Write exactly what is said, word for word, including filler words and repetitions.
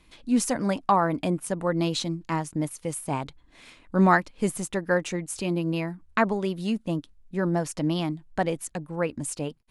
"You certainly are an insubordination, as Miss Fisk said," remarked his sister Gertrude, standing near. "I believe you think you're most a man, but it's a great mistake.